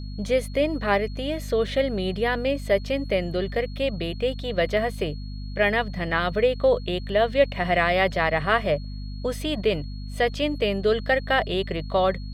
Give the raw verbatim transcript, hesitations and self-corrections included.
जिस दिन भारतीय सोशल मीडिया में सचिन तेंदुलकर के बेटे की वजह से, प्रणव धनावड़े को एकलव्य ठहराया जा रहा है, उसी दिन, सचिन तेंदुलकर का एक रिकॉर्ड